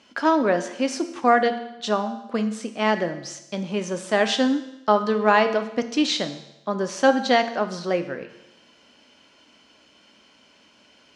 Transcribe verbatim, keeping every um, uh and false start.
Congress he supported John Quincy Adams in his assertion of the right of petition on the subject of slavery.